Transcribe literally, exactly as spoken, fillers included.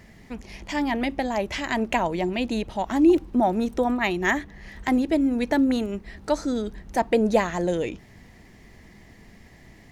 ถ้างั้นไม่เป็นไรถ้าอันเก่ายังไม่ดีพออันนี้หมอมีตัวใหม่นะอันนี้เป็นวิตามินก็คือจะเป็นยาเลย